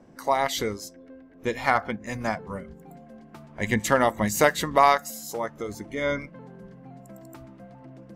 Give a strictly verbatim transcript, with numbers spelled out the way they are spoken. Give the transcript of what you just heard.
clashes that happen in that room. I can turn off my section box, select those again.